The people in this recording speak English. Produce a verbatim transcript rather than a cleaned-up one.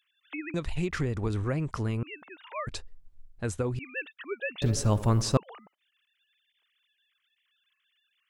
feeling of hatred was rankling in his heart, as though he meant to avenge himself on someone.